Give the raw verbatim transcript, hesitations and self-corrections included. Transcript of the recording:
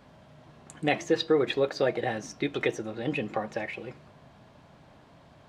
Next, this sprue, which looks like it has duplicates of those engine parts actually.